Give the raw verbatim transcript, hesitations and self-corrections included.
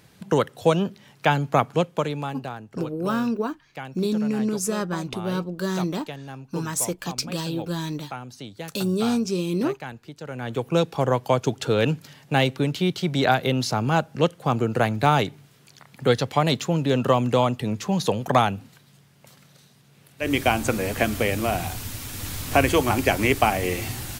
ตรวจค้นการปรับลดปริมาณด่านตรวจbuwangwa n'ennono z'abantu ba Buganda mu masekkati ga Uganda ennyanja enoการพิจารณายกเลิกพรกฉุกเฉินในพื้นที่ที่ บี อาร์ เอ็น สามารถลดความรุนแรงได้โดยเฉพาะในช่วงเดือนรอมฎอนถึงช่วงสงกรานต์ได้มีการเสนอแคมเปญว่าถ้าในช่วงหลังจากนี้ไป